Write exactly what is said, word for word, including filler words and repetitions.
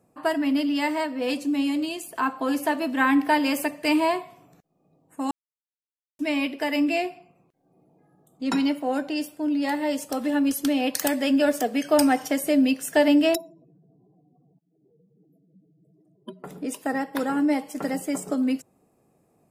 यहाँ पर मैंने लिया है वेज मेयोनीज, आप कोई सा भी ब्रांड का ले सकते हैं। फोर इसमें ऐड करेंगे, ये मैंने फोर टीस्पून लिया है, इसको भी हम इसमें ऐड कर देंगे और सभी को हम अच्छे से मिक्स करेंगे। इस तरह पूरा हमें अच्छी तरह से इसको मिक्स